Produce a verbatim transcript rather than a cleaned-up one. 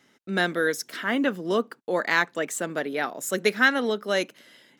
members kind of look or act like somebody else. Like, they kind of look like